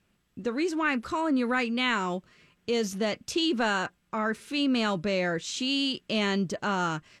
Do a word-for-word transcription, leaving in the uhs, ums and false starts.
the reason why I'm calling you right now is that Tiva, our female bear, she and uh,